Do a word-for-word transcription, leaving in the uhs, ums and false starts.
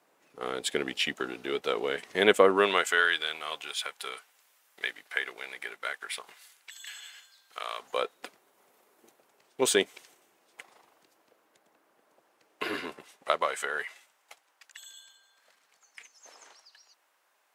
Uh, it's going to be cheaper to do it that way. And if I run my ferry, then I'll just have to maybe pay to win to get it back or something. Uh, but we'll see. Bye-bye, ferry.